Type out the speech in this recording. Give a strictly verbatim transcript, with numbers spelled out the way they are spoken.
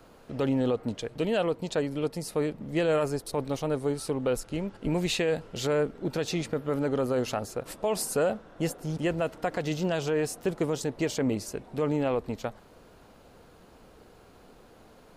Doliny Lotniczej. Dolina Lotnicza i lotnictwo wiele razy jest podnoszone w województwie lubelskim i mówi się, że utraciliśmy pewnego rodzaju szansę. W Polsce jest jedna taka dziedzina, że jest tylko i wyłącznie pierwsze miejsce. Dolina Lotnicza.